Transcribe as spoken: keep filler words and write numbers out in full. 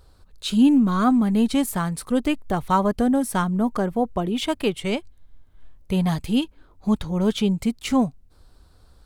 ચીનમાં મને જે સાંસ્કૃતિક તફાવતોનો સામનો કરવો પડી શકે છે, તેનાથી હું થોડો ચિંતિત છું.